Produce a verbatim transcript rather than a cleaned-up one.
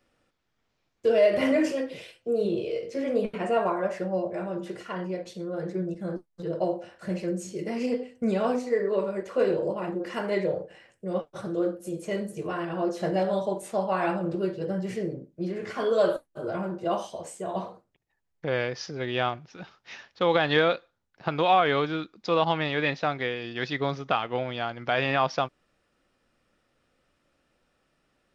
对，但就是你，就是你还在玩儿的时候，然后你去看这些评论，就是你可能觉得哦很生气，但是你要是如果说是退游的话，你就看那种那种很多几千几万，然后全在问候策划，然后你就会觉得就是你你就是看乐子的，然后你比较好笑。对，是这个样子。就我感觉很多二游就做到后面有点像给游戏公司打工一样，你白天要上。